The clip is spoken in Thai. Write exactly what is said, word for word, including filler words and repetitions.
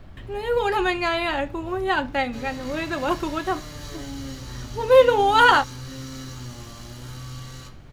แล้วกูทำยังไงอ่ะกูก็ไม่อยากแต่งกันเว้ยแต่ว่ากูก็ทำกูไม่รู้อ่ะ